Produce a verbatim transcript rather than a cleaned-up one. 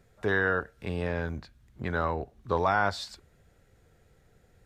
there, and, you know, the last